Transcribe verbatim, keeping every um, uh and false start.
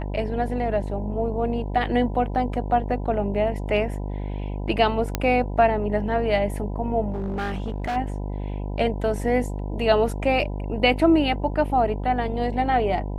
Es una celebración muy bonita, no importa en qué parte de Colombia estés. Digamos que para mí las navidades son como muy mágicas. Entonces, digamos que, de hecho, mi época favorita del año es la Navidad.